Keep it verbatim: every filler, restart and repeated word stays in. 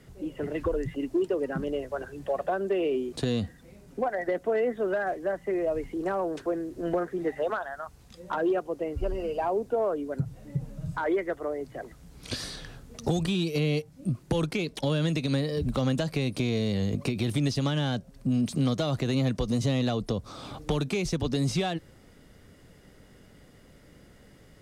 hice el récord de circuito, que también es, bueno, importante. Y sí. Bueno, después de eso ya, ya se avecinaba un buen, un buen fin de semana, ¿no? Había potencial en el auto y bueno, había que aprovecharlo. Kuki, eh, ¿por qué? Obviamente que me comentás que, que, que, que el fin de semana notabas que tenías el potencial en el auto. ¿Por qué ese potencial?